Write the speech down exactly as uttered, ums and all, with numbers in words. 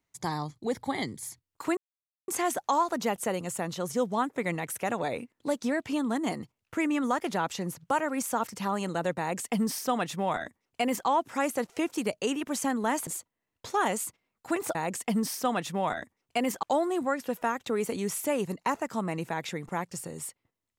style with Quince. Quince has all the jet-setting essentials you'll want for your next getaway, like European linen, premium luggage options, buttery soft Italian leather bags, and so much more. And is all priced at fifty to eighty percent less. Plus, Quince bags and so much more. And is only works with factories that use safe and ethical manufacturing practices.